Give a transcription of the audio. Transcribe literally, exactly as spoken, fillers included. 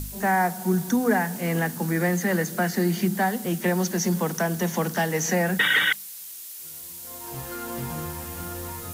esta cultura en la convivencia del espacio digital y creemos que es importante fortalecer